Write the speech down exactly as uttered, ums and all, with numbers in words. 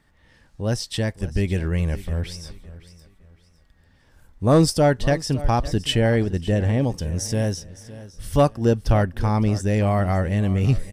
Let's check the bigot arena first. Lone Star Texan pops a cherry with a dead Hamilton and says, fuck libtard commies, they are our enemy.